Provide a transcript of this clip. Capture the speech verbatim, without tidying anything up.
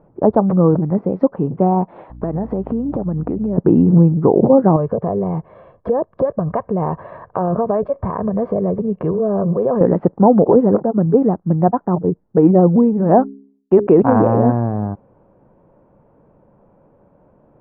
ở trong người mình nó sẽ xuất hiện ra, và nó sẽ khiến cho mình kiểu như là bị nguyền rủa, rồi có thể là chết chết bằng cách là uh, không phải chết thả mà nó sẽ là giống như kiểu uh, một cái dấu hiệu là xịt máu mũi, là lúc đó mình biết là mình đã bắt đầu bị bị lời nguyền rồi á, kiểu kiểu như à. vậy á.